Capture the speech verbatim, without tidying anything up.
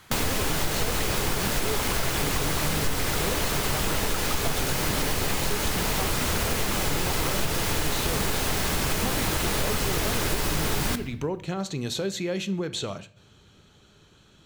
Broadcasting Association website.